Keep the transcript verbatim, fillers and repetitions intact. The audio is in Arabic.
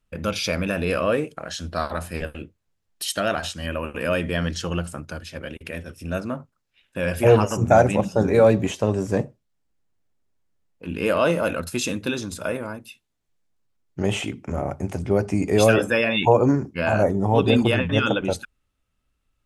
ما يقدرش يعملها الاي اي علشان تعرف هي ال- تشتغل، عشان هي لو الاي اي بيعمل شغلك فانت مش هيبقى ليك اي ثلاثين لازمه. فيبقى في ايوه بس حرب انت ما عارف بين اصلا الاي اي بيشتغل ازاي؟ الاي اي الارتفيشال انتليجنس. ايوه عادي. ماشي، ما انت دلوقتي اي بيشتغل اي ازاي يعني؟ قائم على ان هو كودينج بياخد يعني الداتا ولا بتاعت. بيشتغل؟